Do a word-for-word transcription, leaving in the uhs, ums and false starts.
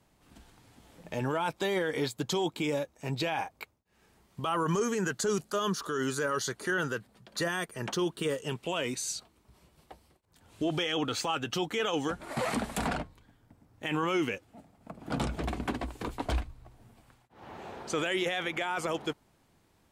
And right there is the toolkit and jack. By removing the two thumb screws that are securing the jack and toolkit in place, we'll be able to slide the toolkit over and remove it. So there you have it, guys. I hope the